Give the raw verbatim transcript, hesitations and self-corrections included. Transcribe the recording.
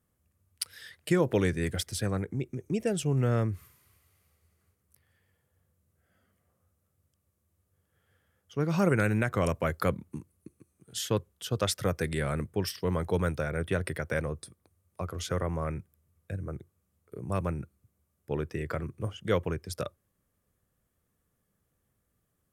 Geopolitiikasta sellainen, m- miten sun, äh, sulla on aika harvinainen näköalapaikka sot, sotastrategiaan, puolustusvoiman komentajana, nyt jälkikäteen olet alkanut seuraamaan enemmän maailmanpolitiikan, no geopoliittista